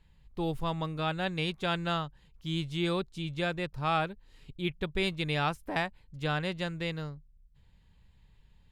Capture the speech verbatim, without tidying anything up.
तोह्फा मंगाना नेईं चाह्न्नां की जे ओह् चीजा दे थाह्‌र इट्ट भेजने आस्तै जाने जंदे न।